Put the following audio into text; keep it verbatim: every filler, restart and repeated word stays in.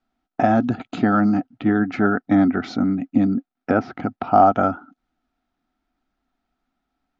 Add Karen Dearger Anderson in Escapada